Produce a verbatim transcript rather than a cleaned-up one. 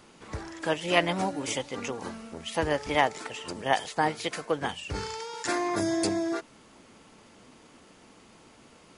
Kaže, ja ne mogu više te čuvam. Šta da ti radi, kaže, snađi se kako znaš.